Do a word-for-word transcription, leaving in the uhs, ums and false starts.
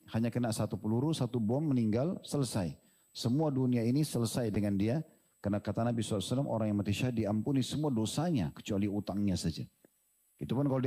Hanya kena satu peluru, satu bom, meninggal, selesai. Semua dunia ini selesai dengan dia. Karena kata Nabi shallallahu alaihi wasallam, orang yang mati syahid diampuni semua dosanya, kecuali utangnya saja. Itu pun kalau